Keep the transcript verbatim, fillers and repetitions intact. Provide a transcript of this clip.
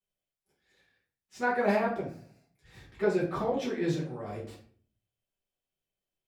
It's not going to happen. Because if culture isn't right,